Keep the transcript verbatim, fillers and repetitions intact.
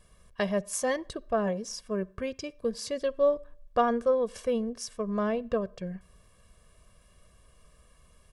I had sent to Paris for a pretty considerable bundle of things for my daughter.